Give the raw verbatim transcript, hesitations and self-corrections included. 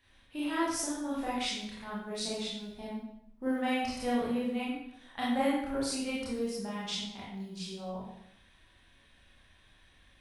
He had some affectionate conversation with him, remained till evening, and then proceeded to his mansion at Nijiô.